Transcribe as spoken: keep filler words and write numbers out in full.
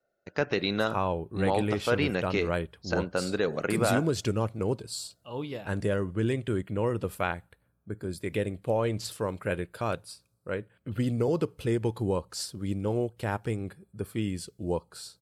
Caterina, how regulation is done right works. Consumers do not know this. Oh yeah. And they are willing to ignore the fact because they're getting points from credit cards, right? We know the playbook works. We know capping the fees works.